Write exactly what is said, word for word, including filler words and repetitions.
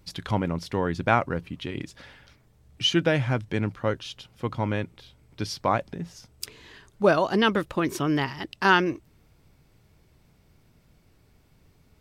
to comment on stories about refugees. Should they have been approached for comment despite this? Well, a number of points on that. Um,